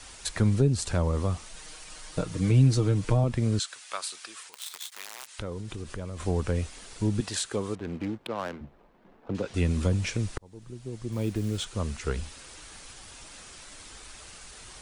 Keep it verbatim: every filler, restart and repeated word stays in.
He is convinced, however, that the means of imparting this capacity for sustained tone to the pianoforte will be discovered in due time, and that the invention probably will be made in this country.